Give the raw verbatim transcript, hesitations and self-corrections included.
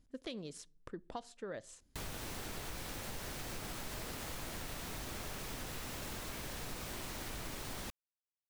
The thing is preposterous.